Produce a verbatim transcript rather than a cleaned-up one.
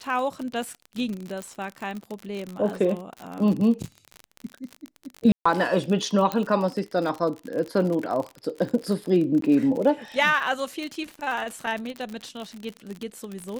tauchen, das ging, das war kein Problem. Okay. Also, ähm, mhm. Ja, na, mit Schnorcheln kann man sich dann nachher äh, zur Not auch zu, äh, zufrieden geben, oder? Ja, also viel tiefer als drei Meter mit Schnorcheln geht es sowieso